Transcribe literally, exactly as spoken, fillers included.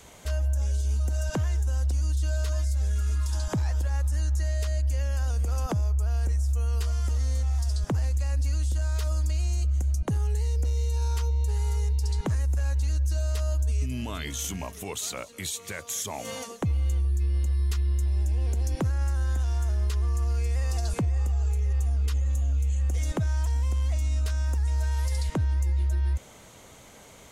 Mais uma força Stetson.